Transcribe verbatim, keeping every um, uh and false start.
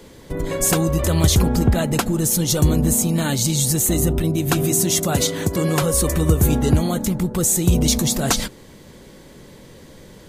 Saúde tá mais complicada, coração já manda sinais. Desde os dezasseis aprendi a viver seus pais. Tô no hustle pela vida, não há tempo para saídas costais.